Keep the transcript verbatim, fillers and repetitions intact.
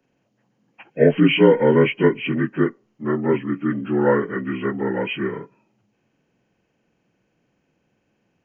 Officer arrested syndicate members between July and December last year.